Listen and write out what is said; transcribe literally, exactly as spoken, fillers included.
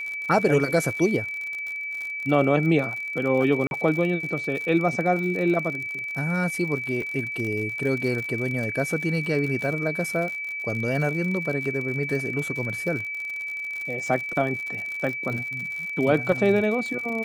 Ah, pero la casa es tuya. No, no es mía, pero yo conozco al dueño, entonces él va a sacar el- la patente. Ah, sí, porque el que creo que el que dueño de casa tiene que habilitar la casa cuando vayan arriendo para que te permites el uso comercial. Exactamente, tal cual. ¿Tú igual cachai de Ah, negocio